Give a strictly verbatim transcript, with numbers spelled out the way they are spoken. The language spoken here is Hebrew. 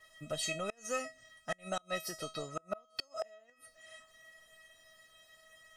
בשינוי הזה אני מאמצת אותו, ומאותו ערב